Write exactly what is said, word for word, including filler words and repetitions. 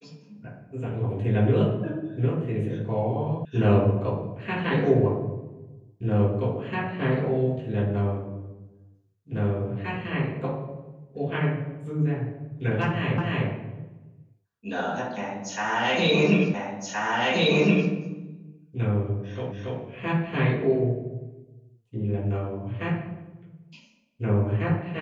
Dạng lỏng thì là nước. Nước thì sẽ có N cộng H hai O à? N cộng H hai O thì là N N H hai cộng O hai dư ra. N H hai à? en hát hai sai. Hai sai. N cộng cộng H hai O thì là N H N H